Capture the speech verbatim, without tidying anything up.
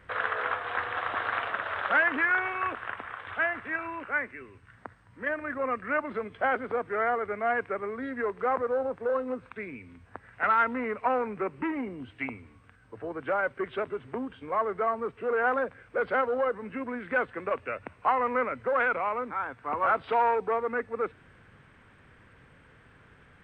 Thank you. Thank you. Thank you. Men, we're going to dribble some tasses up your alley tonight that'll leave your goblet overflowing with steam. And I mean on the beam steam. Before the jive picks up its boots and lollies down this trilly alley, let's have a word from Jubilee's guest conductor, Harlan Leonard. Go ahead, Harlan. Hi, fella. That's all, brother. Make with us.